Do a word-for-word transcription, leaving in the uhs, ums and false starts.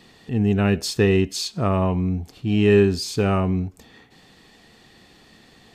in the United States. Um, he is um,